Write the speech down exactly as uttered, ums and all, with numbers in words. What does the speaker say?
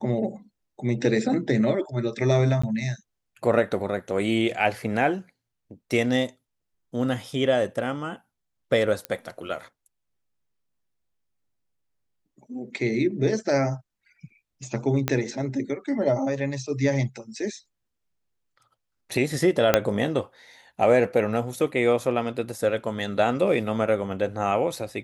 como, como interesante, ¿no? Como el otro lado de la moneda. Correcto, correcto. Y al final tiene una gira de trama, pero espectacular. Ok, ve, está, está como interesante. Creo que me la voy a ver en estos días entonces. Sí, sí, sí, te la recomiendo. A ver, pero no es justo que yo solamente te esté recomendando y no me recomiendes nada a vos, así